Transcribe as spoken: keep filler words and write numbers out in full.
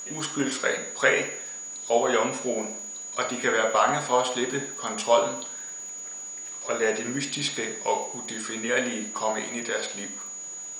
uskyldsrent præg over jomfruen, og de kan være bange for at slippe kontrollen og lade det mystiske og udefinerlige komme ind i deres liv.